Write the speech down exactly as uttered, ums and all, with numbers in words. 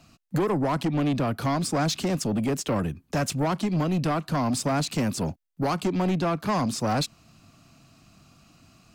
Go to rocketmoney.com slash cancel to get started. That's rocketmoney.com slash cancel. rocketmoney.com slash